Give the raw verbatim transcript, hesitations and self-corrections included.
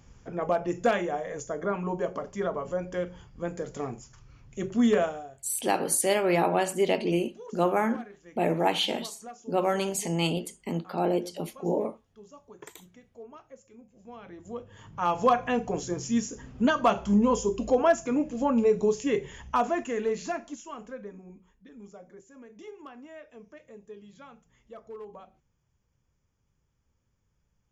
na ba détail à Instagram lobby à partir à vingt heures, vingt heures trente. Et puis uh, Slavoserbia was directly governed by Russia's governing Senate and College of War. Comment est-ce que nous pouvons arriver à avoir un consensus na batunyo surtout comment est-ce que nous pouvons négocier avec les gens qui sont en train de nous de nous agresser mais d'une manière un peu intelligente ya koloba